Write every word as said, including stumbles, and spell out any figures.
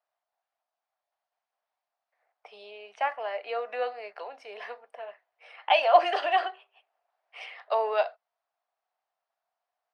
Thì chắc là yêu đương thì cũng chỉ là một thời. Anh ôi giời ơi! Ừ ạ.